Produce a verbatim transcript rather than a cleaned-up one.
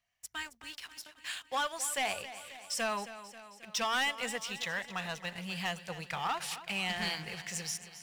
My week. Well, I will say, so John is a teacher, my husband, and he has the week off, and because mm-hmm. it, it was